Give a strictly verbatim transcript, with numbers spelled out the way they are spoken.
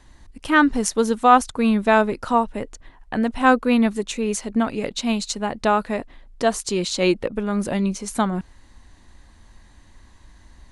The campus was a vast green velvet carpet, and the pale green of the trees had not yet changed to that darker, dustier shade that belongs only to summer.